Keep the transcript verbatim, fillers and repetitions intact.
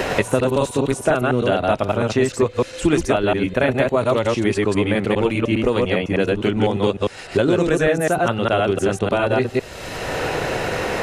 è stato posto quest'anno da Papa Francesco sulle spalle di trentaquattro arcivescovi metropoliti provenienti da tutto il mondo. La loro presenza, ha notato il Santo Padre,